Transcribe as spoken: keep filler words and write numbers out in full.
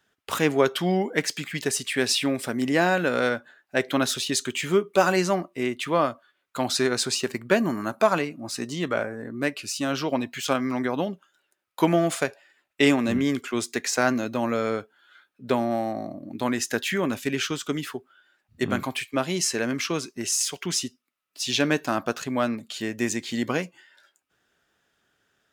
prévois tout, explique-lui ta situation familiale, heu, avec ton associé ce que tu veux, parlez-en et tu vois, quand on s'est associé avec Ben, on en a parlé. On s'est dit: «Bah, mec, si un jour on n'est plus sur la même longueur d'onde, comment on fait?» et on a Mmh. mis une clause texane dans le dans dans les statuts, on a fait les choses comme il faut. Et ben, Mmh. quand tu te maries, c'est la même chose et surtout si si jamais tu as un patrimoine qui est déséquilibré